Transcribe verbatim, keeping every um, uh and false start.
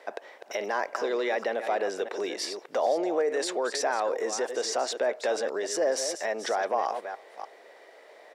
and not clearly identified as the police. The only way this works out is if the suspect doesn't resist and drive off.